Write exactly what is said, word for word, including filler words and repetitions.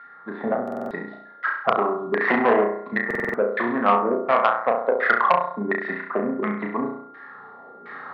des Finanzsystems. Also wir sehen ja jetzt mit der Situation in Europa, was das doch für Kosten mit sich bringt, und die Bundes